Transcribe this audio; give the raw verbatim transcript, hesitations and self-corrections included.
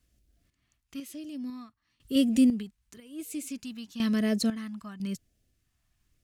त्यसैले म एक दिनभित्रै सिसिटिभी क्यामेरा जडान गर्नेछु।